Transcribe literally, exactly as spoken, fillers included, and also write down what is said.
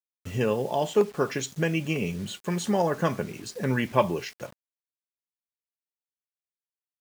Hill also purchased many games from smaller companies and republished them.